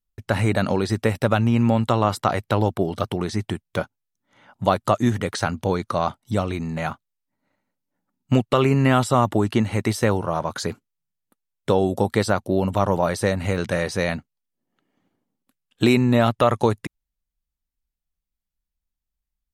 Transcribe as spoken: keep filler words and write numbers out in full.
että heidän olisi tehtävä niin monta lasta, että lopulta tulisi tyttö, vaikka yhdeksän poikaa ja Linnea. Mutta Linnea saapuikin heti seuraavaksi, touko-kesäkuun varovaiseen helteeseen. Linnea tarkoitti